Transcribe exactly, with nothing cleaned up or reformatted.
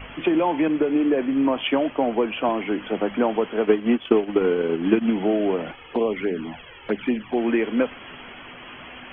C'est là, on vient de donner l'avis de motion qu'on va le changer. Ça fait que là, on va travailler sur le, le nouveau euh, projet. Là. Fait que c'est pour les remettre